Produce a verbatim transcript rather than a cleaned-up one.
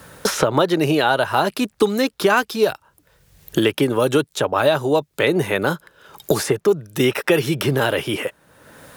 समझ नहीं आ रहा कि तुमने क्या किया, लेकिन वह जो चबाया हुआ पेन है ना, उसे तो देखकर ही घिन आ रही है।